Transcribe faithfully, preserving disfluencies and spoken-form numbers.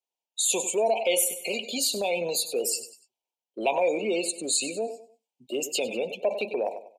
Su flora es riquísima en especies, la mayoría exclusiva de este ambiente particular.